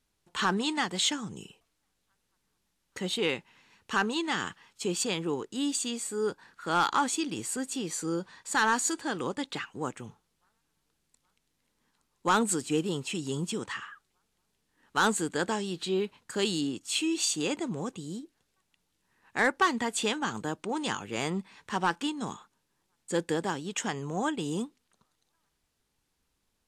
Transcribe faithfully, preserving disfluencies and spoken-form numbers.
帕米娜的少女。可是帕米娜却陷入伊西斯和奥西里斯祭司萨拉斯特罗的掌握中。王子决定去营救她。王子得到一只可以驱邪的魔笛，而伴他前往的捕鸟人帕帕基诺则得到一串魔铃。